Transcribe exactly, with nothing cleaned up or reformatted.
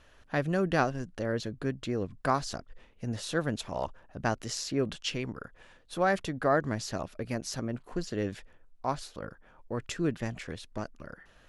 I have no doubt that there is a good deal of gossip in the servants' hall about this sealed chamber, so I have to guard myself against some inquisitive ostler or too adventurous butler.